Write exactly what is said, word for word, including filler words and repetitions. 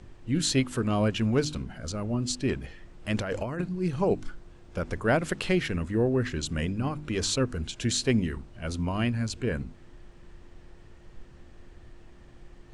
You seek for knowledge and wisdom, as I once did, and I ardently hope that the gratification of your wishes may not be a serpent to sting you, as mine has been.